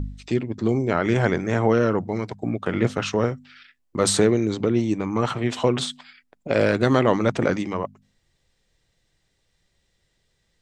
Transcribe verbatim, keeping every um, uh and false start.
كتير بتلومني عليها لأنها هواية ربما تكون مكلفة شوية، بس هي بالنسبة لي دمها خفيف خالص. آه، جمع العملات القديمة بقى.